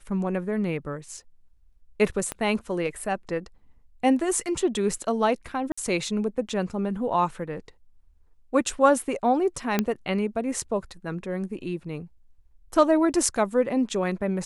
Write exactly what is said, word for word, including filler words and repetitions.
from one of their neighbors. It was thankfully accepted, and this introduced a light conversation with the gentleman who offered it, which was the only time that anybody spoke to them during the evening, till they were discovered and joined by Mister